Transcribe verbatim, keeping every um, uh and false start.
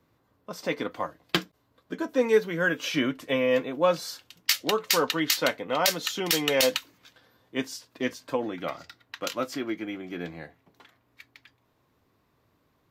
Let's take it apart. The good thing is we heard it shoot, and it was worked for a brief second. Now I'm assuming that it's it's totally gone, but let's see if we can even get in here.